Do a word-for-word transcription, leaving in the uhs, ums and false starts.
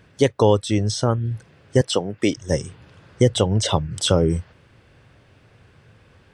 一個轉身，一種別離，一種沉醉